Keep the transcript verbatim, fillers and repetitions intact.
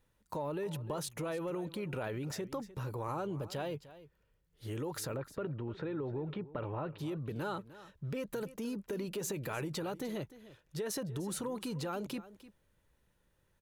College बस ड्राइवरों की ड्राइविंग से तो भगवान बचाए। ये लोग सड़क पर दूसरे लोगों की परवाह किए बिना बेतरतीब तरीके से गाड़ी चलाते हैं, जैसे दूसरों की जान की